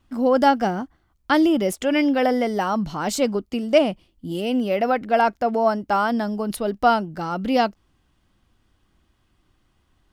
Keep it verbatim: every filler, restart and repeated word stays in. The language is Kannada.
ಹೋದಾಗ ಅಲ್ಲಿ ರೆಸ್ಟೋರೆಂಟ್‌ಗಳಲ್ಲೆಲ್ಲ ಭಾಷೆ ಗೊತ್ತಿಲ್ದೇ ಏನ್ ಯಡವಟ್‌ಗಳಾಗ್ತಾವೋ ಅಂತ ನಂಗೊಂದ್ ಸ್ವಲ್ಪ ಗಾಬ್ರಿ ಆಗ್ತಿದೆ.